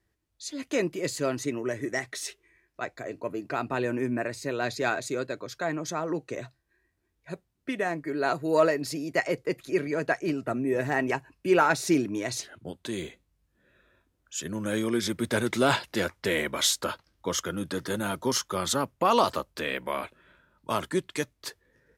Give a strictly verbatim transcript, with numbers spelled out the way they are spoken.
Sillä kenties se on sinulle hyväksi, vaikka en kovinkaan paljon ymmärrä sellaisia asioita, koska en osaa lukea. Ja pidän kyllä huolen siitä, et et kirjoita iltamyöhään ja pilaa silmiäsi. Muti, sinun ei olisi pitänyt lähteä Teebasta, koska nyt et enää koskaan saa palata Teebaan, vaan kytket